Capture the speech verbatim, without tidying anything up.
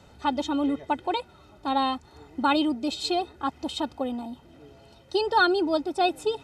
খাদ্য সামগ্রী লুটপাট করে তারা বাড়ির উদ্দেশ্যে আত্মসাৎ করে নেয়। কিন্তু আমি বলতে চাইছি